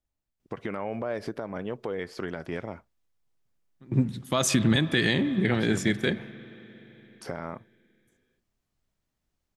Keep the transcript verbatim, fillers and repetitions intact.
Porque una bomba de ese tamaño puede destruir la Tierra Fácilmente, ¿eh? Déjame fácilmente. decirte. O sea,